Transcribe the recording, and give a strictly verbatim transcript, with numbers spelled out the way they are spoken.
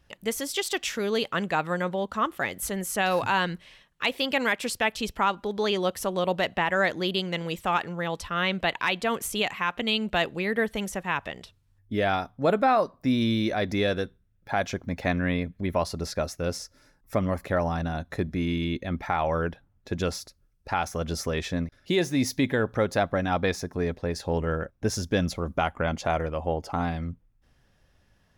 this is just a truly ungovernable conference. And so um, I think in retrospect, he's probably looks a little bit better at leading than we thought in real time, but I don't see it happening, but weirder things have happened. Yeah. What about the idea that Patrick McHenry, we've also discussed this, from North Carolina, could be empowered to just pass legislation? He is the speaker pro temp right now, basically a placeholder. This has been sort of background chatter the whole time.